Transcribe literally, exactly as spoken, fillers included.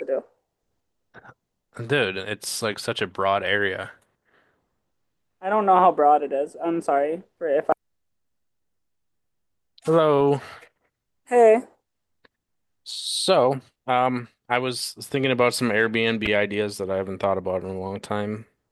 to do. Dude, it's like such a broad area. I don't know how broad it is. I'm sorry for if I. Hello. Hey, So, um, I was thinking about some Airbnb ideas that I haven't thought about in a long time.